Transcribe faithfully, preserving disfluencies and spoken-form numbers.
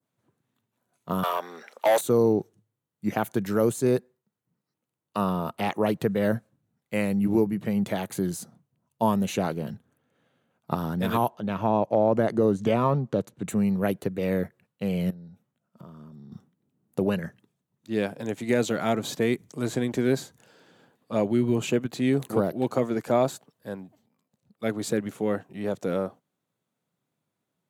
Um, also, you have to dross it uh, at right to bear, and you will be paying taxes on the shotgun. Uh, now, how, now how all that goes down, that's between right to bear and um, the winner. Yeah, and if you guys are out of state listening to this, uh, we will ship it to you. Correct. We'll, we'll cover the cost, and like we said before, you have to uh,